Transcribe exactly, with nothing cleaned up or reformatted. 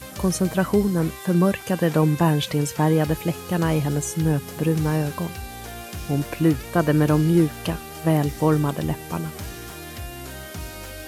Koncentrationen förmörkade de bärnstensfärgade fläckarna i hennes nötbruna ögon. Hon plutade med de mjuka, välformade läpparna.